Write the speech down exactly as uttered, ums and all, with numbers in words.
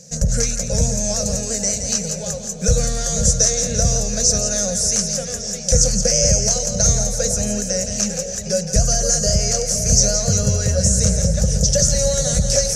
Creep, ooh, walking with that E. Look around, stay low, make sure they don't see me. Catch some bad, walk down, face them with that heat. The devil out of your feature on your way to see me. Stress me when I can't.